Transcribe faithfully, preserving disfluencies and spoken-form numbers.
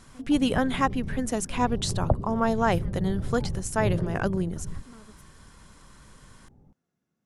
Be the unhappy Princess Cabbage Stalk all my life than inflict the sight of my ugliness